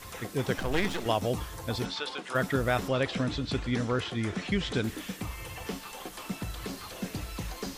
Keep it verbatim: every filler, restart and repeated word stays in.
At the collegiate level, as an assistant director of athletics, for instance, at the University of Houston.